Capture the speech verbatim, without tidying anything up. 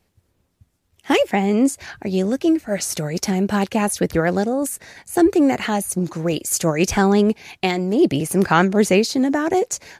Hi, friends. Are you looking for a storytime podcast with your littles? Something that has some great storytelling and maybe some conversation about it?